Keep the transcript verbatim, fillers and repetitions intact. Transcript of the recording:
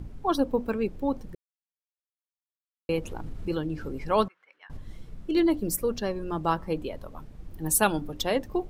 možda po prvi put petla, bilo njihovih roditelja ili u nekim slučajevima baka i djedova. Na samom početku